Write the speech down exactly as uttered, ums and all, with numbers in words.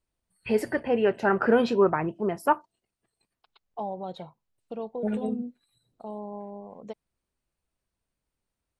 데스크 테리어처럼 그런 식으로 많이 꾸몄어? 어, 맞아. 그러고 음. 좀, 어, 네.